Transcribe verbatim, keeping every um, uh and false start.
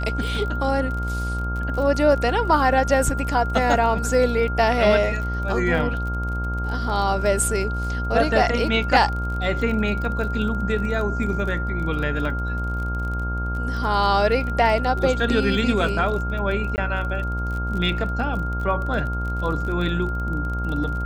और वो जो होता है ना महाराजा ऐसे दिखाते हैं आराम से लेटा है, हाँ वैसे। और एक, ऐसे, एक मेकअप, ऐसे ही मेकअप करके लुक दे दिया, उसी को सब एक्टिंग बोल रहे थे लगता है। हाँ और एक डायना पेटी जो रिलीज हुआ था उसमें वही क्या नाम है मेकअप था प्रॉपर, और उसपे वही लुक मतलब